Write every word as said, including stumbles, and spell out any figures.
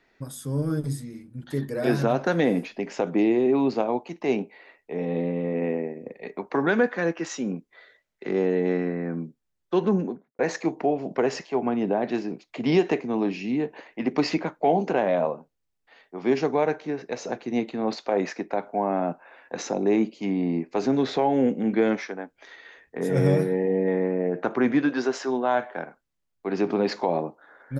Informações e integrar, né? Exatamente, tem que saber usar o que tem. É, O problema, cara, é que assim, é, todo parece que o povo, parece que a humanidade às vezes, cria tecnologia e depois fica contra ela. Eu vejo agora que essa, que nem aqui no nosso país, que está com a, essa lei que, fazendo só um, um gancho, né? Aham. É, tá proibido de usar celular, cara, por exemplo, na escola.